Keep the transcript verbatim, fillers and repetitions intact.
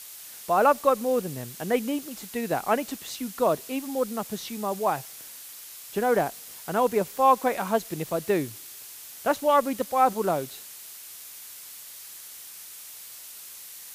But I love God more than them, and they need me to do that. I need to pursue God even more than I pursue my wife. Do you know that? And I will be a far greater husband if I do. That's why I read the Bible loads.